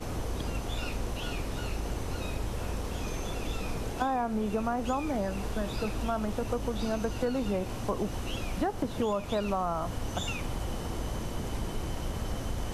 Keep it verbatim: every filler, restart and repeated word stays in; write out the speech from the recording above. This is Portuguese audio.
Ai, amiga, mais ou menos, né? Porque ultimamente eu tô cozinhando daquele jeito. Já assistiu aquela...